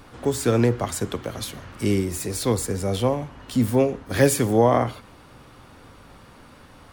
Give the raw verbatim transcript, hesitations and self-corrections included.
concernés par cette opération. Et ce sont ces agents qui vont recevoir